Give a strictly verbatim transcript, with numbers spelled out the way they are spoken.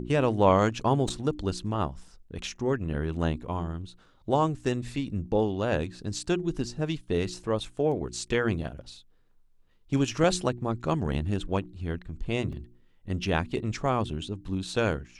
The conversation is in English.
He had a large, almost lipless mouth, extraordinary lank arms, long thin feet and bow legs, and stood with his heavy face thrust forward, staring at us. He was dressed like Montgomery and his white-haired companion, in jacket and trousers of blue serge.